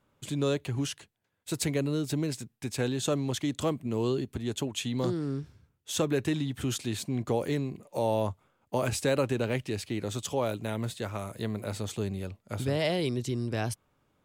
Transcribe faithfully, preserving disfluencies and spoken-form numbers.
pludselig noget, jeg ikke kan huske. Så tænker jeg ned til mindste detalje, så er jeg måske drømt noget på de her to timer. Mm. Så bliver det lige pludselig sådan, går ind og, og erstatter det, der rigtig er sket, og så tror jeg nærmest, jeg har jamen, altså, slået ind ihjel. Altså. Hvad er en af dine værste?